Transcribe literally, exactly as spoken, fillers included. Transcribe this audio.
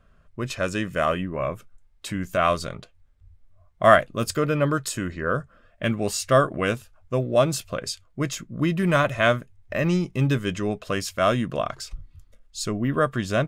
which has a value of two thousand. All right, let's go to number two here, and we'll start with the ones place, which we do not have any individual place value blocks. So we represent